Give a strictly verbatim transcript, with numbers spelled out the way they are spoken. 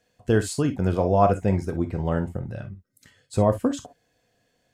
their sleep, and there's a lot of things that we can learn from them. So our first